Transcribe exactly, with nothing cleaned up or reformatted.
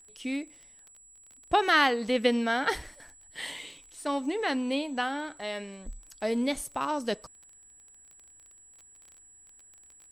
vécu pas mal d'événements qui sont venus m'amener dans euh, un espace de